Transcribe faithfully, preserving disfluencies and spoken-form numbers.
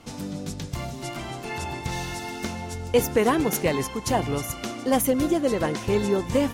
Esperamos que al escucharlos, la semilla del Evangelio dé